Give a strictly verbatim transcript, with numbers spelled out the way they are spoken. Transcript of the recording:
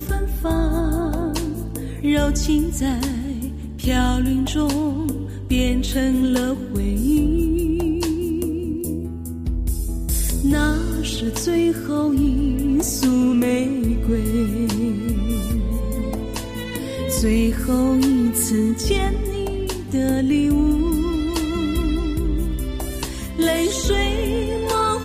芬芳，柔情在飘零中变成了回忆，那是最后一束玫瑰，最后一次见你的礼物，泪水